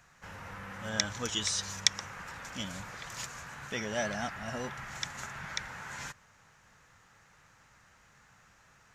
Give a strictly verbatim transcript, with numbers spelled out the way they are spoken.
uh, which is, you know, figure that out, I hope.